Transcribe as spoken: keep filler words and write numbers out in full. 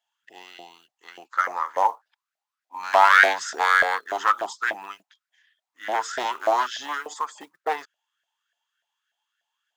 em, em carnaval, mas é, eu já gostei muito. E assim, hoje eu só fico pensando